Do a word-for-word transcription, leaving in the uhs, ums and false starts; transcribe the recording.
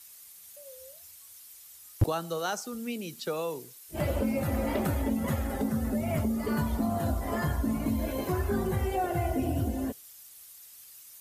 Cuando das un mini show.